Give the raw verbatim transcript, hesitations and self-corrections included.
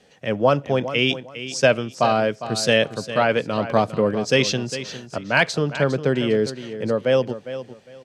and one point eight seven five percent for private nonprofit organizations, a maximum term of thirty years, and are available